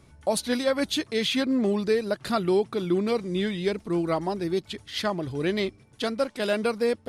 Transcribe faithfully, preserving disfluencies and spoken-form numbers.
Australia ਵਿੱਚ Asian ਮੂਲ ਦੇ ਲੱਖਾਂ ਲੋਕ ਲੂਨਰ ਨਿਊ ਈਅਰ ਪ੍ਰੋਗਰਾਮਾਂ ਦੇ ਵਿੱਚ ਸ਼ਾਮਲ ਹੋ ਰਹੇ ਨੇ। ਚੰਦਰ ਕੈਲੰਡਰ ਦੇ